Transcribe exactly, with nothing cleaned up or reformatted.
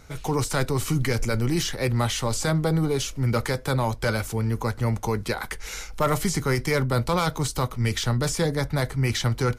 korosztálytól függetlenül is egymással szembenül, és mind a ketten a telefonjukat nyomkodják. Bár a fizikai térben találkoztak, mégsem beszélgetnek, mégsem történik